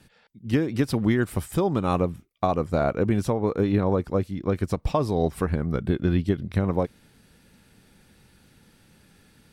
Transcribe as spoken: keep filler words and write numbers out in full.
get, gets a weird fulfillment out of out of that. I mean, it's all, you know, like like he, like it's a puzzle for him that that he get kind of like.